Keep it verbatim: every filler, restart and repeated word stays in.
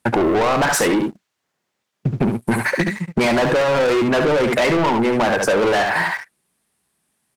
của bác sĩ. Nghe nó có hơi nó có hơi cái đúng không, nhưng mà thật sự là